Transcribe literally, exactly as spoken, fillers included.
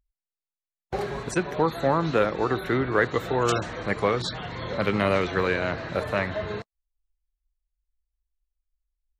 Is it poor form to order food right before they close? I didn't know that was really a, a thing.